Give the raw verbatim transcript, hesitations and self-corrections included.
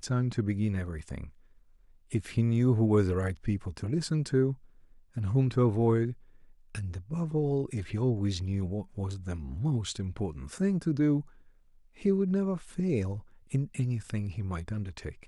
time to begin everything. If he knew who were the right people to listen to and whom to avoid, and above all, if he always knew what was the most important thing to do, he would never fail in anything he might undertake.